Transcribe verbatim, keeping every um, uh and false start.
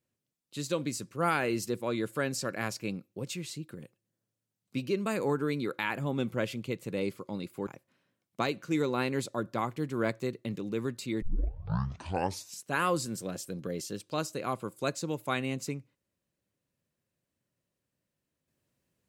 Just don't be surprised if all your friends start asking, what's your secret? Begin by ordering your at-home impression kit today for only forty-five dollars. Bite Clear aligners are doctor-directed and delivered to your costs thousands less than braces. Plus, they offer flexible financing.